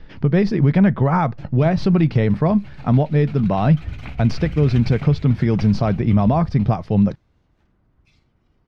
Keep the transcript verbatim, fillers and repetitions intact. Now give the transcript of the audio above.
But basically, we're going to grab where somebody came from and what made them buy and stick those into custom fields inside the email marketing platform that